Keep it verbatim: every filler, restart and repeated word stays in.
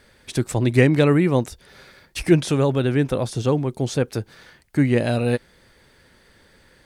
stuk van die Game Gallery. Want je kunt zowel bij de winter als de zomerconcepten kun je er